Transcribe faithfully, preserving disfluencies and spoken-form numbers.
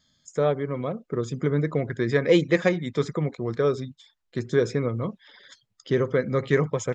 estaba bien o mal, pero simplemente como que te decían, hey, deja ir, y tú así como que volteabas así, ¿qué estoy haciendo, no? Quiero, pe- no quiero pasar